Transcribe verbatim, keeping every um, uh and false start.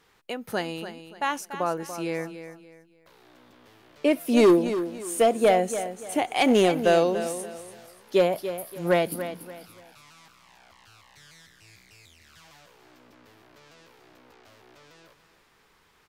in playing, playing basketball, basketball this year. year. If you, if you said yes, yes to any of those, those get, get ready. ready.